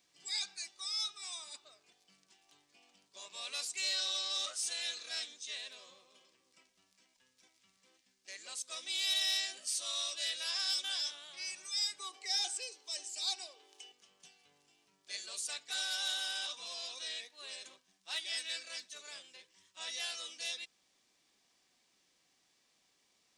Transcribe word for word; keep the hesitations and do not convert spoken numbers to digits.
¡Cuate cómo! Como los que usa el ranchero de los comienzos de lana. ¿Y luego qué haces, paisano? Te los acabo de cuero allá en el rancho grande, allá donde